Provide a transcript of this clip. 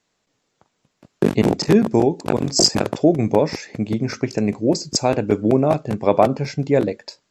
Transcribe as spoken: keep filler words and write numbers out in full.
In Tilburg und 's-Hertogenbosch hingegen spricht eine große Zahl der Bewohner den brabantischen Dialekt.